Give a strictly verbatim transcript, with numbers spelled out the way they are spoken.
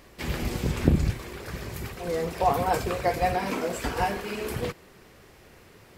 Ayan po ang ating kaganahan sa ating